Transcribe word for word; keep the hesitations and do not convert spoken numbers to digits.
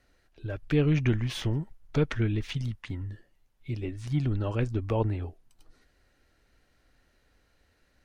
La Perruche de Luçon peuple les Philippines et les îles au nord-est de Bornéo.